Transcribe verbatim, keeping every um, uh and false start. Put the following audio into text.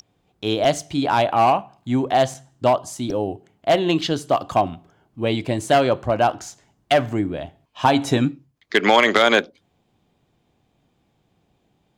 aspirus dot co, and linkshirs dot com, where you can sell your products everywhere. Hi, Tim. Good morning, Bernard.